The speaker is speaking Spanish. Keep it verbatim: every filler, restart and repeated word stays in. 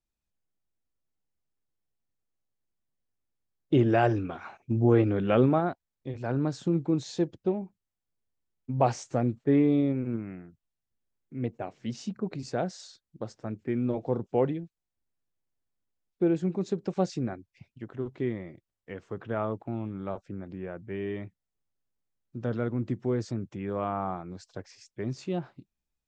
El alma. Bueno, el alma, el alma es un concepto bastante mm, metafísico, quizás, bastante no corpóreo, pero es un concepto fascinante. Yo creo que eh, fue creado con la finalidad de darle algún tipo de sentido a nuestra existencia